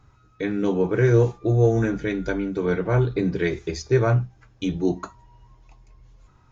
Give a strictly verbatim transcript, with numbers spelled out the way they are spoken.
En Novo Brdo hubo un enfrentamiento verbal entre Esteban y Vuk.